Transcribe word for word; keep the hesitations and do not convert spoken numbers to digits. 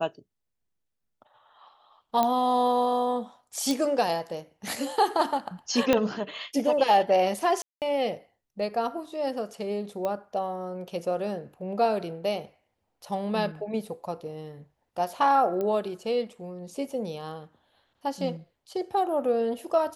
맞아. 어 지금 가야 돼. 지금 지금 가야 돼. 사실 내가 호주에서 제일 좋았던 계절은 봄, 가을인데 정말 음, 봄이 좋거든. 그러니까 사, 오월이 제일 좋은 시즌이야. 사실 음. 칠, 팔월은 휴가